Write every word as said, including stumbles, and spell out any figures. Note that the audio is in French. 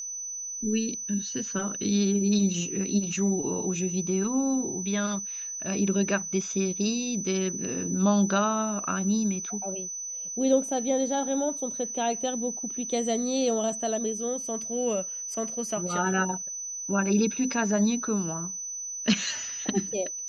Oui, euh, c'est ça. Il, il, jou- il joue aux aux jeux vidéo ou bien euh, il regarde des séries, des euh, mangas, animes et tout. Ah oui. Oui, donc ça vient déjà vraiment de son trait de caractère beaucoup plus casanier et on reste à la maison sans trop, euh, sans trop sortir. Voilà. Voilà, il est plus casanier que moi. Ok.